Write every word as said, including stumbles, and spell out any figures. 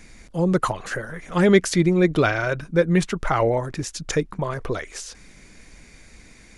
On the contrary, I am exceedingly glad that Mister Powart is to take my place.